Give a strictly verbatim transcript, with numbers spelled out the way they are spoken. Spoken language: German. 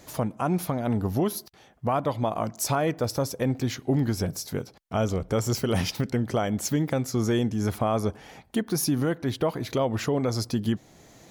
von Anfang an gewusst, war doch mal Zeit, dass das endlich umgesetzt wird. Also, das ist vielleicht mit dem kleinen Zwinkern zu sehen, diese Phase. Gibt es sie wirklich? Doch, ich glaube schon, dass es die gibt.